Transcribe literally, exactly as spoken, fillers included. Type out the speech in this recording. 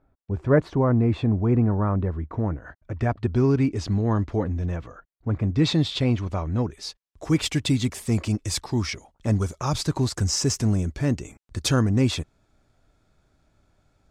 With threats to our nation waiting around every corner, adaptability is more important than ever. When conditions change without notice, quick strategic thinking is crucial. And with obstacles consistently impending, determination